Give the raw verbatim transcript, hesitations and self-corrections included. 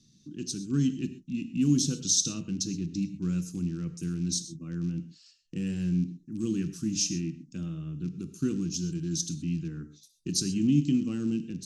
it's a great, it, you, you always have to stop and take a deep breath when you're up there in this environment and really appreciate uh, the, the privilege that it is to be there. It's a unique environment. It's